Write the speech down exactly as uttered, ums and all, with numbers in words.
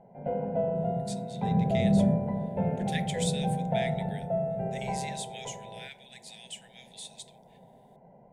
Lead to cancer. Protect yourself with MagnaGrip, the easiest, most reliable exhaust removal system.